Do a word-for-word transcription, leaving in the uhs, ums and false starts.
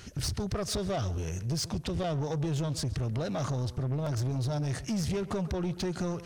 współpracowały, dyskutowały o bieżących problemach, o problemach związanych i z wielką polityką,